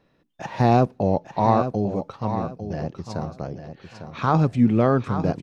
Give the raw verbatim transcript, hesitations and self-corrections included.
have or are overcoming that, it sounds like. How have you learned from that